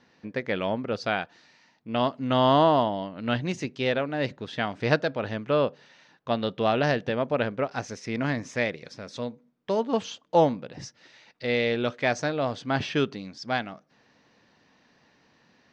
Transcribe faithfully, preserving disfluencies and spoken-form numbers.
que el hombre, o sea, no, no, no es ni siquiera una discusión. Fíjate, por ejemplo, cuando tú hablas del tema, por ejemplo, asesinos en serie, o sea, son todos hombres, eh, los que hacen los mass shootings, bueno,